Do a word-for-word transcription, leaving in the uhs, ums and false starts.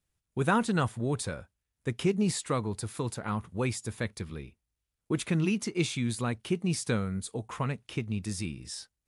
Without enough water, the kidneys struggle to filter out waste effectively, which can lead to issues like kidney stones or chronic kidney disease.